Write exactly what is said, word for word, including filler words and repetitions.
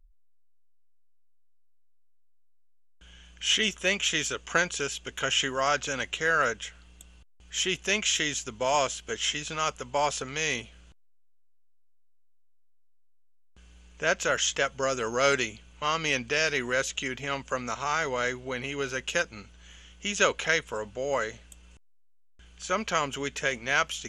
She thinks she's a princess because she rides in a carriage. She thinks she's the boss, but she's not the boss of me. That's our stepbrother Rhodey. Mommy and Daddy rescued him from the highway when he was a kitten. He's okay for a boy. Sometimes we take naps together.